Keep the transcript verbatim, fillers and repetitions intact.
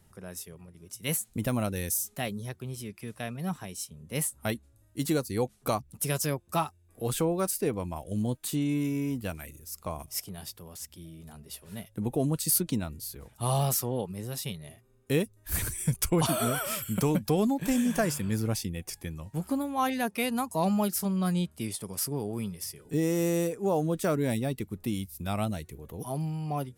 ラジオ森口です。三田村です。だいにひゃくにじゅうきゅうかいめの配信です。はい。いちがつよっか。いちがつよっか。お正月といえばまあお餅じゃないですか。好きな人は好きなんでしょうね。で僕お餅好きなんですよ。ああそう珍しいね。えどういうどどの点に対して珍しいねって言ってんの？僕の周りだけなんかあんまりそんなにっていう人がすごい多いんですよ。えー、うわお餅あるやん焼いて食っていいってならないってこと？あんまり